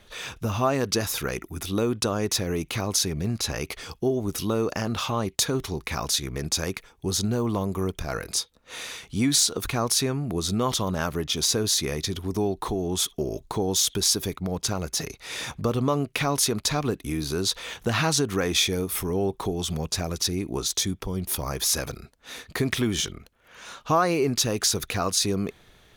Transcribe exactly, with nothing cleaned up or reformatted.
The higher death rate with low dietary calcium intake or with low and high total calcium intake was no longer apparent. Use of calcium was not on average associated with all-cause or cause-specific mortality, but among calcium tablet users, the hazard ratio for all-cause mortality was two point five seven. Conclusion: high intakes of calcium